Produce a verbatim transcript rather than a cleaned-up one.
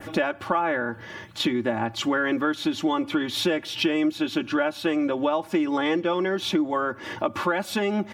at prior to that, where in verses one through six, James is addressing the wealthy landowners who were oppressing